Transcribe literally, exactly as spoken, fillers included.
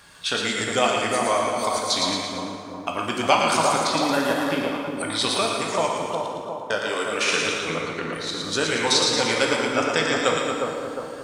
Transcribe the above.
שאני אדע איפה החפצים, אבל מדובר בחפצים נייחים. אני זוכר איפה אני אוהב לשבת ולדבר על זה. זה ללא ספק, אני יודע גם לנתק את